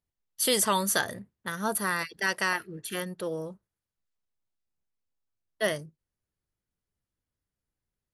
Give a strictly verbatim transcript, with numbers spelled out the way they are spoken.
去冲绳，然后才大概五千多。对，